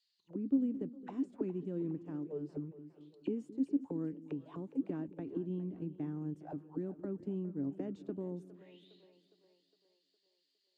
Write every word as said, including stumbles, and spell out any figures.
We believe the best way to heal your metabolism is to support a healthy gut by eating a balance of real protein, real vegetables,